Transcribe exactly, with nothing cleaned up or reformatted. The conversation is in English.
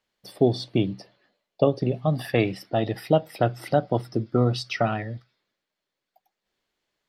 At full speed, totally unfazed by the flap-flap-flap of the burst dryer.